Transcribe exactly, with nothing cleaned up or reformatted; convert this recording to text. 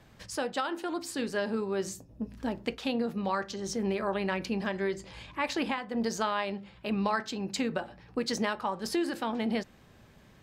So John Philip Sousa, who was like the king of marches in the early nineteen hundreds, actually had them design a marching tuba, which is now called the sousaphone in his